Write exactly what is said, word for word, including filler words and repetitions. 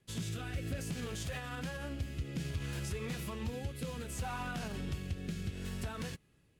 Streitwesten und Sternen, sing mir von Mut ohne Zahlen, damit